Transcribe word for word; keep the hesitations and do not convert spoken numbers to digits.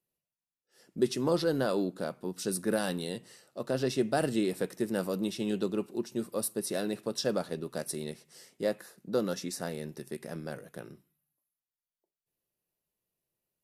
Być może nauka poprzez granie okaże się bardziej efektywna w odniesieniu do grup uczniów o specjalnych potrzebach edukacyjnych, jak donosi Scientific American.